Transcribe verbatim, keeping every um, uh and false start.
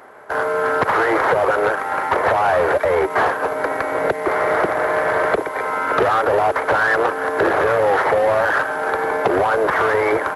three seven five eight. Ground to launch time zero four one three.